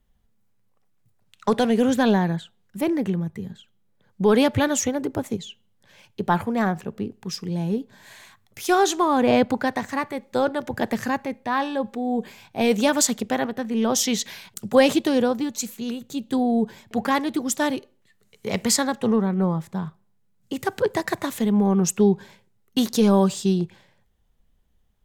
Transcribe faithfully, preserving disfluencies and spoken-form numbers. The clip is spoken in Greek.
Όταν ο Γιώργος Νταλάρας δεν είναι εγκληματίας. Μπορεί απλά να σου είναι αντιπαθής. Υπάρχουν άνθρωποι που σου λέει ποιος μωρέ που καταχράτε τόνα, που καταχράτε τ' άλλο, που ε, διάβασα εκεί πέρα μετά δηλώσεις, που έχει το ηρώδιο τσιφλίκι του, που κάνει ό,τι γουστάρει. Έπεσαν από τον ουρανό αυτά. Ή τα, τα κατάφερε μόνος του ή και όχι